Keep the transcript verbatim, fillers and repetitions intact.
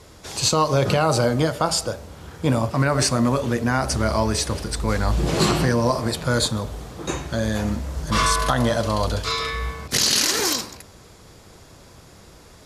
to sort their cars out and get faster. You know, I mean, obviously I'm a little bit narked about all this stuff that's going on. I feel a lot of it's personal, um, and it's bang out of order.